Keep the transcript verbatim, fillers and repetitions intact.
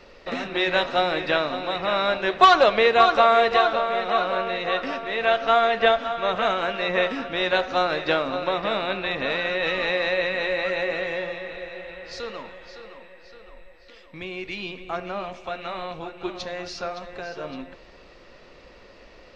मेरा ख्वाजा महान, बोलो मेरा ख्वाजा महान है, मेरा ख्वाजा महान है, मेरा ख्वाजा महान है। सुनो सुनो सुनो, मेरी अना फना हो कुछ ऐसा करम,